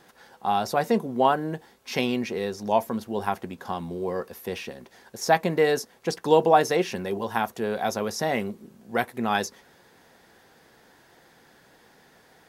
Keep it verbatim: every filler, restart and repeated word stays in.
Uh, so I think one change is law firms will have to become more efficient. A second is just globalization. They will have to, as I was saying, recognize